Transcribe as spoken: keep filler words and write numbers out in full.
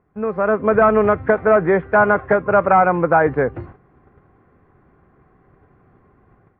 નું સરસ મજાનું નક્ષત્ર જ્યેષ્ઠા નક્ષત્ર પ્રારંભ થાય છે.